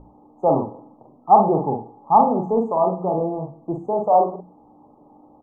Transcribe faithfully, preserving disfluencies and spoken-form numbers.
चलो अब देखो हम इसे सॉल्व करेंगे, इससे सॉल्व